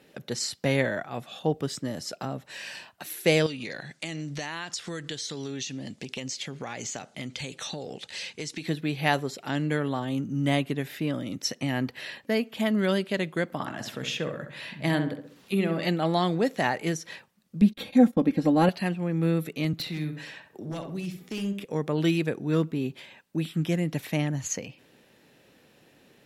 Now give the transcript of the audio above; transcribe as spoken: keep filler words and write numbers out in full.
of despair, of hopelessness, of failure. And that's where disillusionment begins to rise up and take hold, is because we have those underlying negative feelings, and they can really get a grip on us for sure. And, you know, and along with that is be careful, because a lot of times when we move into what we think or believe it will be, we can get into fantasy.